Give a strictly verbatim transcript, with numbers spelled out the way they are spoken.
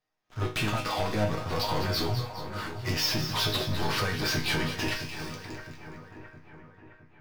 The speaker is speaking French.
Le pirate regarde votre réseau et sait où se trouvent vos failles de sécurité.